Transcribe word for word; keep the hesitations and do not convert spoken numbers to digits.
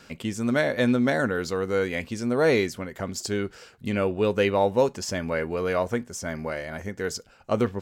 Yankees and the Mar- and the Mariners or the Yankees and the Rays when it comes to, you know, will they all vote the same way? Will they all think the same way? And I think there's other